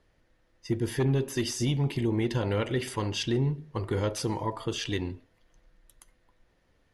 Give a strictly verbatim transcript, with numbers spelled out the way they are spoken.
Sie befindet sich sieben Kilometer nördlich von Žilin und gehört zum Okres Žilin.